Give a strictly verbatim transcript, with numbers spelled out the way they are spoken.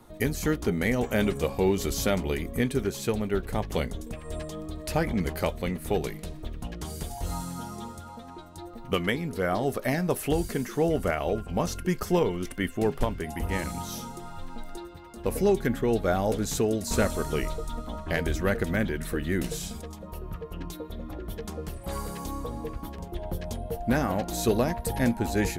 Insert the male end of the hose assembly into the cylinder coupling. Tighten the coupling fully. The main valve and the flow control valve must be closed before pumping begins. The flow control valve is sold separately and is recommended for use. Now, select and position